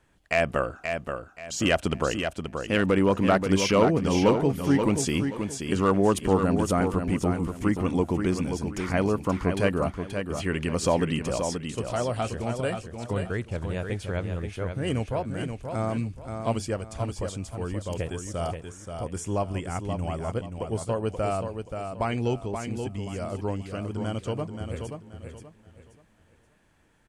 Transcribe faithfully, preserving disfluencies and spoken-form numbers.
Ever, ever, ever. See you after the break. See you after the break. Hey everybody, welcome hey back everybody, to the show. To the, the show. Local the Frequency, local frequency is a rewards program designed for people who frequent local business. And Tyler from Protegra is here to give us all the details. So Tyler, how's it going today? It's going great, Kevin. Yeah, thanks for having me on the show. Hey, no problem, man. No problem. Obviously, I have a ton of questions for you about this about this lovely app. You know, I love it. But we'll start with buying local. Seems to be a growing trend within Manitoba.